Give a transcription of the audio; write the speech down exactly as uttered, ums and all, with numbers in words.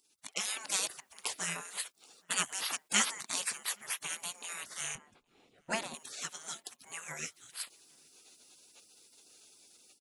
and gave them the clues, and at least a dozen agents were standing near at hand, waiting to have a look at the new arrivals.